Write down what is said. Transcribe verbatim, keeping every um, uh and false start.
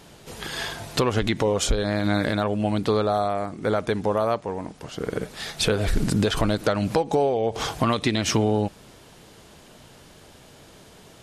Todos los equipos en, en algún momento de la, de la temporada pues bueno pues eh, se desconectan un poco o, o no tienen su